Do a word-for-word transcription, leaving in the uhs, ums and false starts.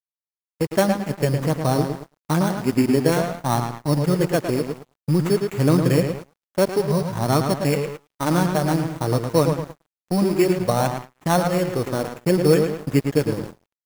ᱮᱛᱟᱝ ᱮᱛᱮᱱ ᱪᱟᱯᱟᱞ ᱟᱲᱟᱜ ᱜᱤᱰᱤ ᱞᱮᱫᱟ ᱟᱨ ᱚᱫᱽᱫᱷᱚ ᱞᱮᱠᱟᱛᱮ ᱢᱩᱪᱟᱹᱫ ᱠᱷᱮᱞᱳᱰ ᱨᱮ ᱛᱟᱹᱛᱩᱵᱷᱚᱜ ᱦᱟᱨᱟᱣ ᱠᱟᱛᱮ ᱟᱱᱟᱴ ᱟᱱᱟᱜ ᱦᱟᱞᱚᱛ ᱠᱷᱚᱱ ᱯᱩᱱ ᱜᱮᱞ ᱵᱟᱨ ᱥᱟᱞ ᱨᱮ ᱫᱚᱥᱟᱨ ᱠᱷᱮᱞ ᱫᱚᱭ ᱡᱤᱛᱠᱟᱹᱨ ᱞᱮᱫᱟ।